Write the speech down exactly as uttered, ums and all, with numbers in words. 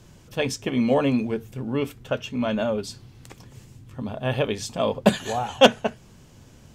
Thanksgiving morning with the roof touching my nose from a heavy snow. Wow.